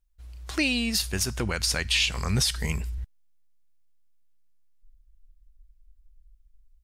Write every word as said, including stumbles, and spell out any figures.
please visit the website shown on the screen.